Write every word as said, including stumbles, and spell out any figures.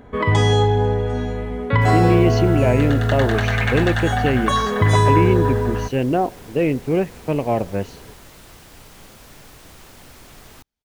Ini-as imlaɛen n ṭawes, balak ad tayes, aql-iyi deg wussan-a, dayen tura tekfa lɣeṛba-s.